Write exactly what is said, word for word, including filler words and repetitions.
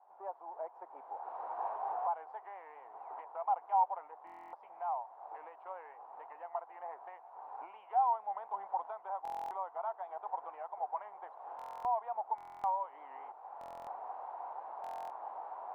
de a su ex equipo. Parece que, que está marcado por el destino asignado el hecho de, de que Jan Martínez esté ligado en momentos importantes a Cocodrilo de Caracas en esta oportunidad como oponente. No habíamos comentado y